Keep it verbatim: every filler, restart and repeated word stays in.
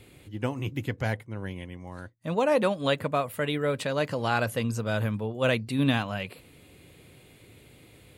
You don't need to get back in the ring anymore. And what I don't like about Freddie Roach, I like a lot of things about him, but what I do not like